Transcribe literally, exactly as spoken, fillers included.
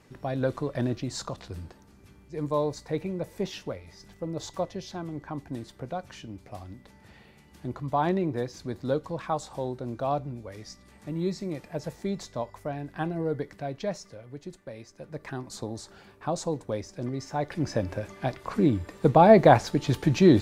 by Local Energy Scotland. It involves taking the fish waste from the Scottish Salmon Company's production plant and combining this with local household and garden waste and using it as a feedstock for an anaerobic digester, which is based at the Council's Household Waste and Recycling Centre at Creed. The biogas which is produced